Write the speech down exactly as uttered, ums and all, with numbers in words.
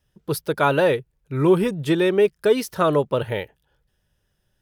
पुस्तकालय लोहित जिले में कई स्थानों पर हैं।